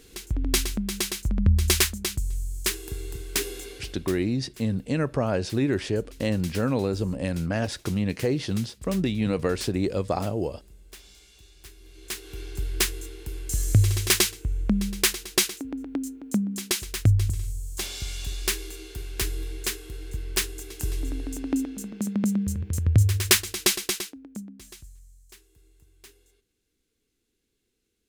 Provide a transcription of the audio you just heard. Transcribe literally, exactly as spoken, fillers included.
Degrees in Enterprise Leadership and Journalism and Mass Communications from the University of Iowa.